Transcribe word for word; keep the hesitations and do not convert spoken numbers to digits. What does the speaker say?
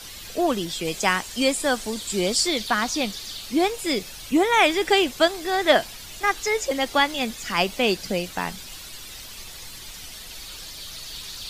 物理学家约瑟夫爵士发现原子原来也是可以分割的，那之前的观念才被推翻。